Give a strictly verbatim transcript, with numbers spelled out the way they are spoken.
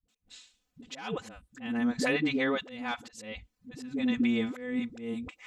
chat with them, and I'm excited to hear what they have to say. This is going to be a very big